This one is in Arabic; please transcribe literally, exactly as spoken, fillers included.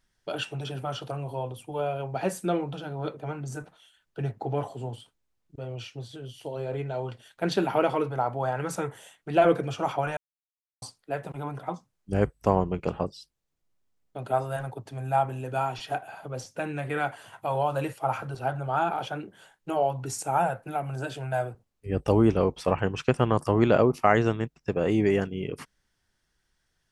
مبقاش منتشر فيها الشطرنج خالص، وبحس انها منتشره كمان بالذات بين الكبار خصوصا، مش مش الصغيرين، او ال- كانش اللي حواليا خالص بيلعبوها. يعني مثلا من اللعبه اللي كانت مشهوره حواليا، لعبت قبل كده بنك الحظ. لعبت طبعا بنك الحظ. بنك الحظ ده انا كنت من اللعب اللي بعشقها، بستنى كده او اقعد الف على حد صاحبنا معاه عشان نقعد بالساعات نلعب ما نزهقش من اللعبه. هي طويلة أوي بصراحة، هي مشكلتها إنها طويلة أوي، فعايزة إن أنت تبقى إيه يعني